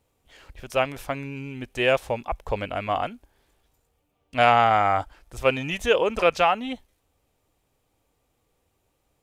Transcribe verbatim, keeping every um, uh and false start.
Ich würde sagen, wir fangen mit der vom Abkommen einmal an. Ah, das war eine Niete und Rajani?